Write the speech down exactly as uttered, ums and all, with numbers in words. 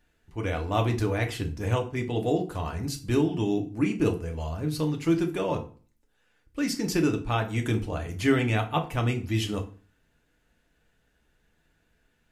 put our love into action to help people of all kinds build or rebuild their lives on the truth of God. Please consider the part you can play during our upcoming Vision of